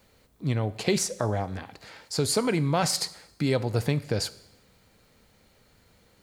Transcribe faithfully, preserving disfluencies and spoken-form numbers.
you know, case around that. So somebody must be able to think this